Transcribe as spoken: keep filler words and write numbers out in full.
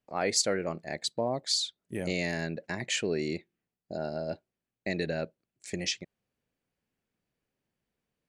I started on Xbox yeah. and actually uh, ended up finishing